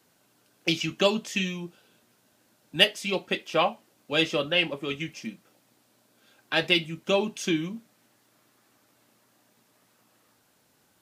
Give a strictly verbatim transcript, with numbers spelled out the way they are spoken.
is you go to, next to your picture, where's your name of your YouTube? And then you go to